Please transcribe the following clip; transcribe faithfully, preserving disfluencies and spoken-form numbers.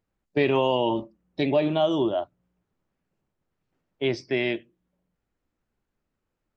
Pero tengo ahí una duda. Este,